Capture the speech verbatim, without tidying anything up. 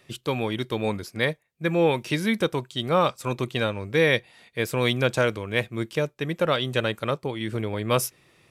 人もいると思うんですね。でも気づいた時がその時なので、えーそのインナーチャイルドをね、向き合ってみたらいいんじゃないかなというふうに思います。